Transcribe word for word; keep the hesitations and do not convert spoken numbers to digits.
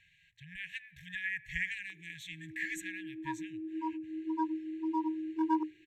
정말 한 분야의 대가라고 할 수 있는 그 사람 앞에서